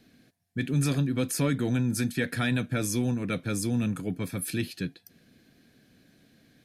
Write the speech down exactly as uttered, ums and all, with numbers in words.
Mit unseren Überzeugungen sind wir keiner Person oder Personengruppe verpflichtet.